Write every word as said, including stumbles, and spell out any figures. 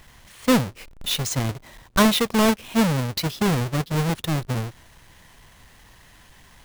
"Think," she said. "I should like Henry to hear what you have told me."